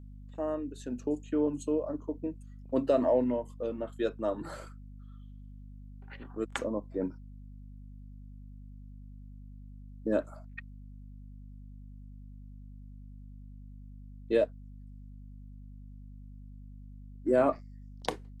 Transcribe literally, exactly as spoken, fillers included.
fahren, ein bisschen Tokio und so angucken und dann auch noch äh, nach Vietnam. Wird es auch noch gehen. Ja. Ja. Ja.